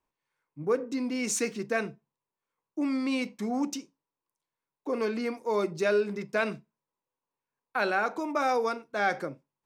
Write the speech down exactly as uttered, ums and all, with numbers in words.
mboddi ndi seki tan ummi tuuti kono lim'o jaldi tan. Ala ko mbawanɗa kam